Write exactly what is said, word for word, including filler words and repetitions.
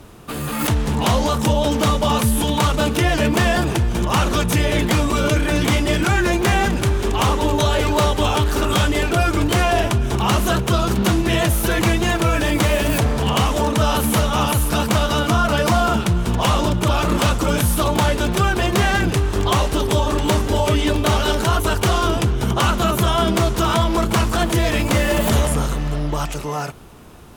Ала қолда бас сұлардан келемен, арғы тегі өрілген ел өлеңмен, абылайлап ақырған ел бүгінде, азаттықтың бесігіне бөлінген. Ақ ордасы асқақтаған арайлы, алыптарға көз салмайды төменнен, алты қорлық бойындағы қазақтың ата заңы тамыр тартқан тереңге. Қазағымның батырлар